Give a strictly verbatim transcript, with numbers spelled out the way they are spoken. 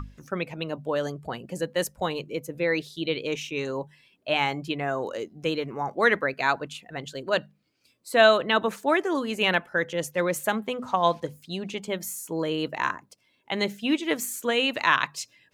from becoming a boiling point, because at this point it's a very heated issue and, you know, they didn't want war to break out, which eventually it would. So now before the Louisiana Purchase, there was something called the Fugitive Slave Act. And the Fugitive Slave Act